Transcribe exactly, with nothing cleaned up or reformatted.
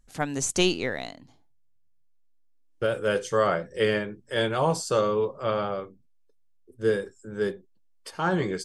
from the state you're in. That that's right. And and also uh, the the timing is